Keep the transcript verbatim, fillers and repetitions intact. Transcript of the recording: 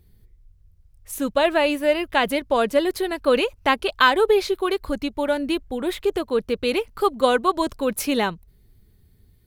সুপারভাইজারের কাজের পর্যালোচনা করে তাকে আরও বেশি করে ক্ষতিপূরণ দিয়ে পুরস্কৃত করতে পেরে খুব গর্ব বোধ করছিলাম।